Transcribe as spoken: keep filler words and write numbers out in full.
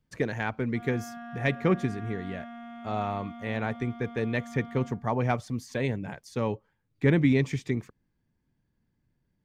it's going to happen because the head coach isn't here yet. Um, and I think that the next head coach will probably have some say in that. So going to be interesting for